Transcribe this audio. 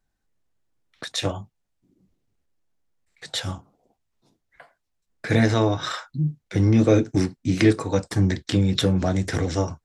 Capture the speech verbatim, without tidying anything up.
그쵸, 그쵸. 그래서 하, 맨유가 우- 이길 것 같은 느낌이 좀 많이 들어서